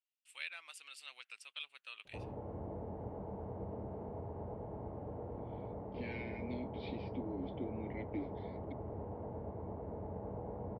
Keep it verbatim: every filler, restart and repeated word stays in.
Fuera, más o menos una vuelta al Zócalo fue todo lo que hice. Ya, no, pues sí, estuvo, estuvo muy rápido.